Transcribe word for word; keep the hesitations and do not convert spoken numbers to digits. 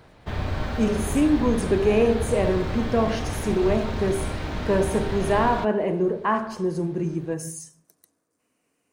Ils singuls baghetgs eran plitost siluettas che sepusavan en lur atgnas umbrivas.